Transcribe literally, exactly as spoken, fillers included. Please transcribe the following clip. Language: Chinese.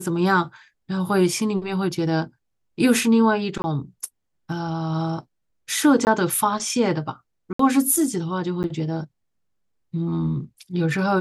怎么样，然后会心里面会觉得又是另外一种呃社交的发泄的吧。如果是自己的话，就会觉得嗯，有时候